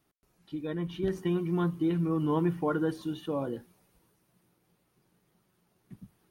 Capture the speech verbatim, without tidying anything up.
Que garantias tenho de manter meu nome fora dessa história?